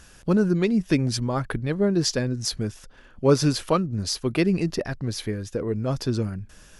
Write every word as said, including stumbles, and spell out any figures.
One of the many things Mark could never understand in Smith was his fondness for getting into atmospheres that were not his own.